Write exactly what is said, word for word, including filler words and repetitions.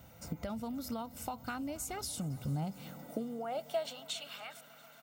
Então vamos logo focar nesse assunto, né? Como é que a gente